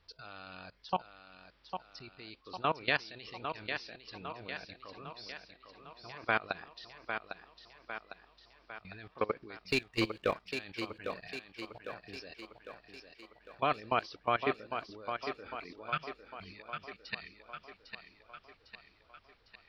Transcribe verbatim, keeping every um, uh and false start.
uh, top top T P equals no. Yes, anything. No. Yes, anything. No. Yes, any problems. Yes, any problems. What about that? What about that? What about that? And then follow it with T P dot T P dot T P dot Z. Well, it might surprise you, but it might surprise you, but it might surprise you.